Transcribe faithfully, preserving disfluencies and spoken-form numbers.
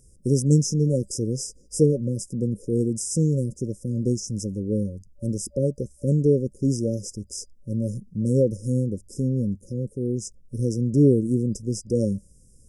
It is mentioned in Exodus, so it must have been created soon after the foundations of the world, and despite the thunder of ecclesiastics and the mailed hand of king and conquerors, it has endured even to this day.